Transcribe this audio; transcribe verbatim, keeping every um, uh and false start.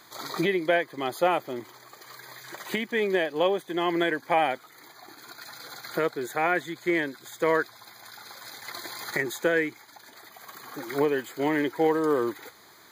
getting back to my siphon, keeping that lowest denominator pipe up as high as you can, start and stay, whether it's one and a quarter or